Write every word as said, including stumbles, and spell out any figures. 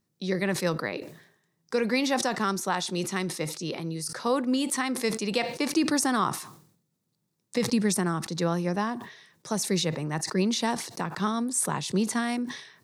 You're going to feel great. Go to greenchef.com slash MeTime50 and use code MeTime fifty to get fifty percent off. fifty percent off. Did you all hear that? Plus free shipping. That's greenchef.com slash MeTime